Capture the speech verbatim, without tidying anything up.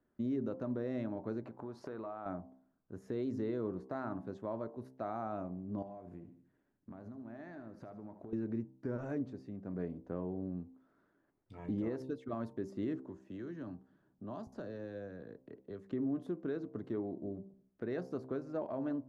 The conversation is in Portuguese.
Comida também, uma coisa que custa, sei lá, seis euros, tá? No festival vai custar nove. Mas não é, sabe, uma coisa gritante assim também. Então. Ah, E esse então. festival em específico, o Fusion, nossa, é, eu fiquei muito surpreso, porque o, o preço das coisas au- aumentou